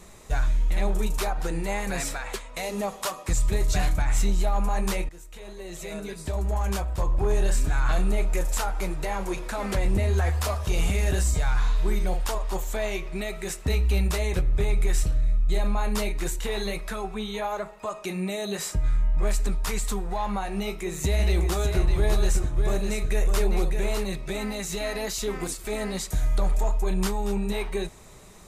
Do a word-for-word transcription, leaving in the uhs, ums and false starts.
Yeah. And we got bananas and a fucking split ya. See all my niggas killers and you don't wanna fuck with us. A nigga talking down, we coming in like fucking hitters. We don't fuck with fake niggas thinking they the biggest. Yeah, my niggas killing cause we are the fucking illest. Rest in peace to all my niggas, yeah, they were the realest. But nigga, it was business, business, yeah, that shit was finished. Don't fuck with new niggas.